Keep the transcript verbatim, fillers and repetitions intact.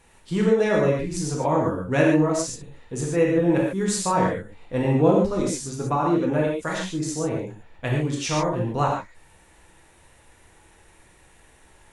Here and there lay pieces of armor, red and rusted, as if they had been in a fierce fire, and in one place was the body of a knight freshly slain, and he was charred and black.